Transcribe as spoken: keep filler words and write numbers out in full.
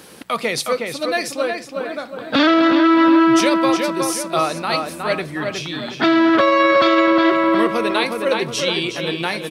Okay, so for, okay, for the, next lick, next lick, jump up jump to this uh, ninth uh, fret of your G. We're going to play the ninth fret of the G and the ninth